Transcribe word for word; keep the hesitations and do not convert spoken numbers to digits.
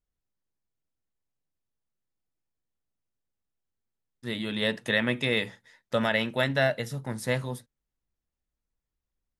Sí, Juliet, créeme que tomaré en cuenta esos consejos.